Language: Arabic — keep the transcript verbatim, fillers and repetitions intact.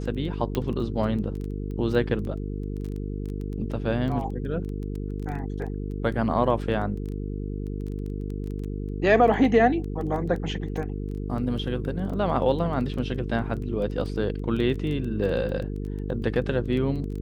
بيه حطوه في الاسبوعين ده وذاكر بقى، انت فاهم اه الفكرة؟ فاهم فاهم. فكان قرف يعني. دي عيبة الوحيد يعني ولا عندك مشاكل تانية؟ عندي مشاكل تانية؟ لا مع... والله ما عنديش مشاكل تانية لحد دلوقتي. اصل كليتي ال- الدكاترة فيهم